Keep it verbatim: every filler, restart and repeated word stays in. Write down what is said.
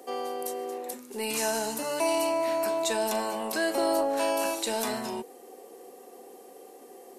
내 영혼이 확정되고 확정